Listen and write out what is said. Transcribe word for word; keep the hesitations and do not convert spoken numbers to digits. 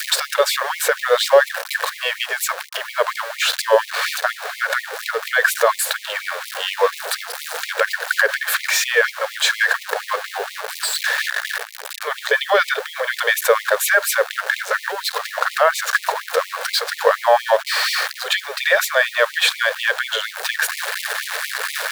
что трансформация произошла, как мне видится, именно потому, что этот трек стал студийным. И вот это какая-то рефлексия одного человека по поводу. Ну, для него это, у него там есть целая концепция про перезагрузку, катарсис какой-то, вот, и все такое. Но звучит интересно и необычно, и опять же текст